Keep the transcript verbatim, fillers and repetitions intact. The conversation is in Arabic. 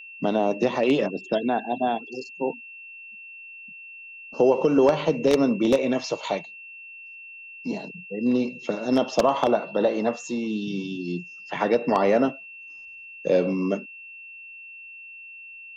ما انا دي حقيقه، بس انا انا هو كل واحد دايما بيلاقي نفسه في حاجه، يعني فاهمني. فانا بصراحه لا بلاقي نفسي في حاجات معينه. أم،